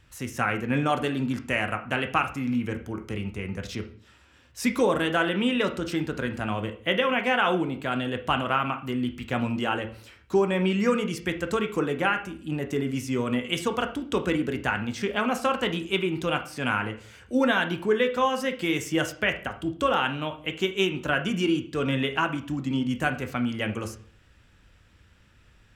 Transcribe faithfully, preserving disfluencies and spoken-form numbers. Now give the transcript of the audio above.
Seaside, nel nord dell'Inghilterra, dalle parti di Liverpool per intenderci. Si corre dal milleottocentotrentanove ed è una gara unica nel panorama dell'ippica mondiale, con milioni di spettatori collegati in televisione e soprattutto per i britannici è una sorta di evento nazionale, una di quelle cose che si aspetta tutto l'anno e che entra di diritto nelle abitudini di tante famiglie anglosassone.